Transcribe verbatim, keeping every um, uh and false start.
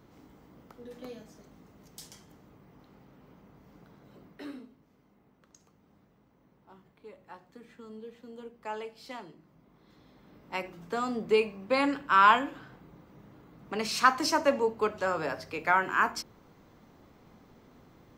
দুটাই আছে। আজকে এত সুন্দর সুন্দর কালেকশন একদম দেখবেন আর মানে সাথে সাথে বুক করতে হবে আজকে, কারণ আজ